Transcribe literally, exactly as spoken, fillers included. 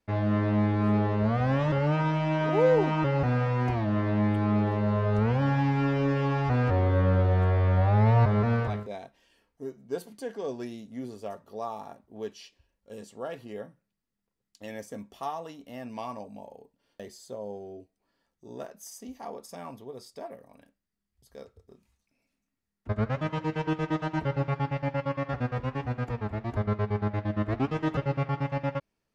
Like that. This particular lead uses our glide, which is right here, and it's in poly and mono mode. Okay, so let's see how it sounds with a stutter on it. It's got.